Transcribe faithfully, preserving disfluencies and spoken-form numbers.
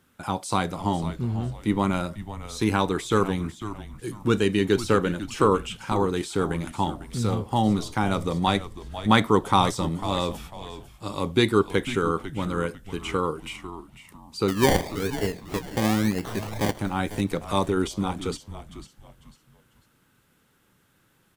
outside the home. Mm-hmm. If you want to see how they're serving, would they be a good servant at church? How are they serving at home? Mm-hmm. So home is kind of the mic microcosm of a, a bigger picture when they're at the church. So yeah, it, it, it, it, it, how can I think of others, not just